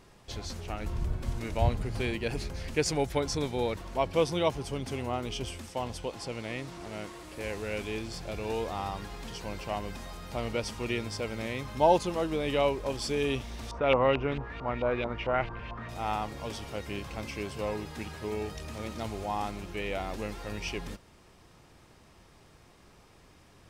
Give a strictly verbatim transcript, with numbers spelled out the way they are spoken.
Just trying to move on quickly to get get some more points on the board. My personal goal for twenty twenty-one is just find a spot in seventeen. I don't care where it is at all. Um, just want to try and play my best footy in the seventeen. My ultimate rugby league goal, obviously, State of Origin, one day down the track. Um, obviously play for your country as well, would be pretty cool. I think number one would be uh, Women's Premiership.